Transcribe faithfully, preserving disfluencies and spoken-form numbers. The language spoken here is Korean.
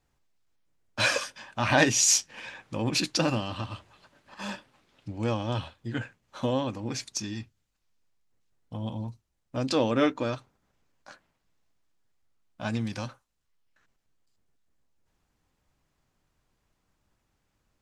아이씨, 너무 쉽잖아. 뭐야, 이걸, 어, 너무 쉽지. 어, 어. 난 좀 어려울 거야. 아닙니다.